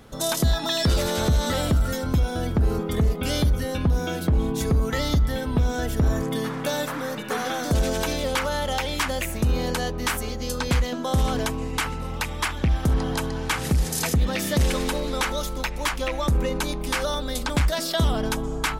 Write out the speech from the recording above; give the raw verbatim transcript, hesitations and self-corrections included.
Lágrimas secam no meu rosto porque eu aprendi que homens nunca choram.